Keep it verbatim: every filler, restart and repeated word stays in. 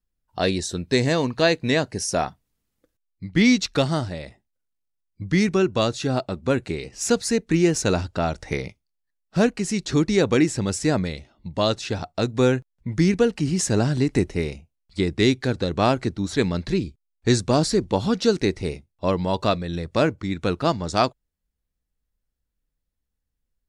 आइए सुनते हैं उनका एक नया किस्सा। बीज कहां है। बीरबल बादशाह अकबर के सबसे प्रिय सलाहकार थे। हर किसी छोटी या बड़ी समस्या में बादशाह अकबर बीरबल की ही सलाह लेते थे। ये देखकर दरबार के दूसरे मंत्री इस बात से बहुत जलते थे और मौका मिलने पर बीरबल का मजाक